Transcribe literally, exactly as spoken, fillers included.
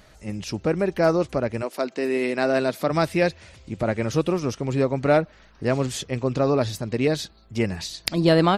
en supermercados, para que no falte de nada en las farmacias y para que nosotros, los que hemos ido a comprar, hayamos encontrado las estanterías llenas. Y además